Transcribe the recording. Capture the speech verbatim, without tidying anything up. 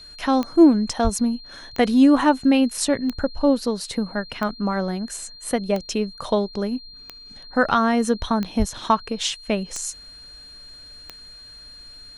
Calhoun tells me that you have made certain proposals to her, Count Marlanx, said Yetive coldly, her eyes upon his hawkish face.